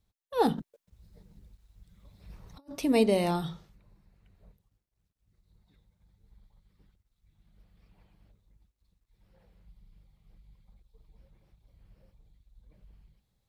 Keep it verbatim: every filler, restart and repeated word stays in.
Ah, ottima idea.